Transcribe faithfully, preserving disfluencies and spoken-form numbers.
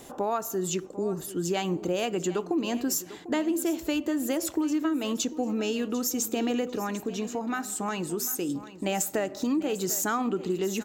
propostas de cursos e a entrega de documentos devem ser feitas exclusivamente por meio do Sistema Eletrônico de Informações, o S E I. Nesta quinta edição do Trilhas de